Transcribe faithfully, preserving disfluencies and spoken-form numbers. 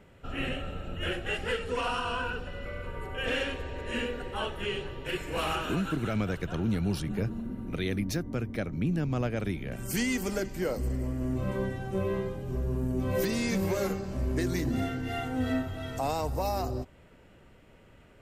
Un programa de Catalunya Música realitzat per Carmina Malagarriga. Vive la pieuvre! Vive Bellini! Ava!